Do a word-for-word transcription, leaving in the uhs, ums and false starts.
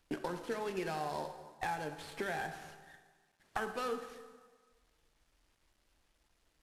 or throwing it all out of stress are both